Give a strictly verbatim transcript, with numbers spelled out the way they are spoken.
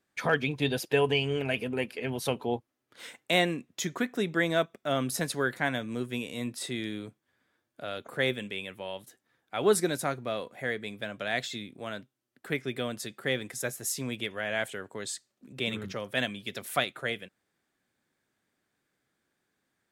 charging through this building. Like, it, like it was so cool. And to quickly bring up, um, since we're kind of moving into uh, Kraven being involved, I was going to talk about Harry being Venom, but I actually want to quickly go into Kraven because that's the scene we get right after, of course, gaining mm. control of Venom. You get to fight Kraven.